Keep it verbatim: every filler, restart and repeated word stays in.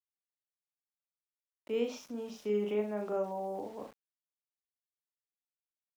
песни сиреноголового